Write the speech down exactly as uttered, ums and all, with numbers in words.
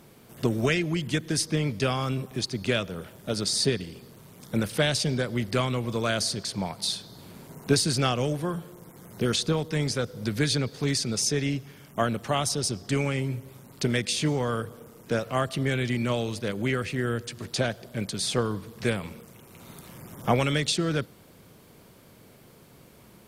The way we get this thing done is together as a city, in the fashion that we've done over the last six months. This is not over. There are still things that the Division of Police and the city are in the process of doing to make sure that our community knows that we are here to protect and to serve them. I want to make sure that